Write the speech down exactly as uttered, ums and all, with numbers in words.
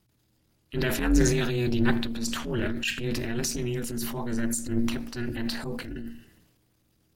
In der Fernsehserie Die nackte Pistole spielte er Leslie Nielsens Vorgesetzten Captain Ed Hocken.